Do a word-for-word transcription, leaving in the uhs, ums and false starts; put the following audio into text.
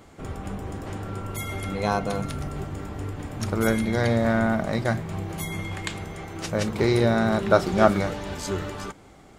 Ra ta ta lên cái ấy coi, lên cái đa sĩ nhân kìa.